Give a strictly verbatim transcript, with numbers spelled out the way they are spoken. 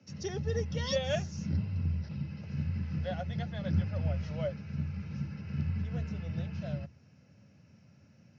Stupid it gets? Yes. Yeah, I think I found a different one. You what? You went to the link show.